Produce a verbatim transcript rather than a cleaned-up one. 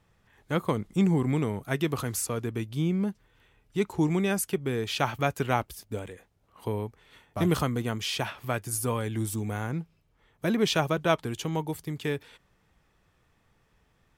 نکن این هورمونو اگه بخوایم ساده بگیم یک هورمونی است که به شهوت ربط داره. خب نمیخوام بگم شهوت زا لزومن، ولی به شهوت ربط داره، چون ما گفتیم که